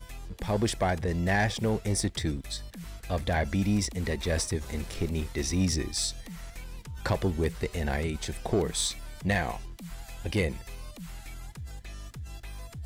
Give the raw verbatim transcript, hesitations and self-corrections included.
published by the National Institutes of Diabetes and Digestive and Kidney Diseases, coupled with the N I H, of course. Now, again,